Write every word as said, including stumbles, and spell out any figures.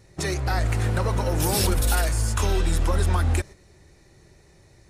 J Ike, now I gotta roll with ice. Cold, these brothers my